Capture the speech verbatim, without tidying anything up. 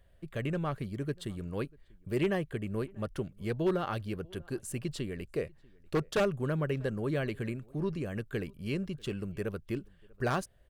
கடினமாக இறுகச் செய்யும் நோய், வெறிநாய்க்கடி நோய் மற்றும் எபோலா ஆகியவற்றுக்கு சிகிச்சை அளிக்க தொற்றால் குணமடைந்த நோயாளிகளின் குருதி அணுக்களை ஏந்திச் செல்லும் திரவத்தில் பிளாஸ்மா